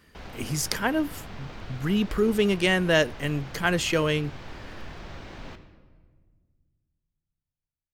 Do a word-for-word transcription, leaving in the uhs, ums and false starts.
he's kind of reproving again that and kind of showing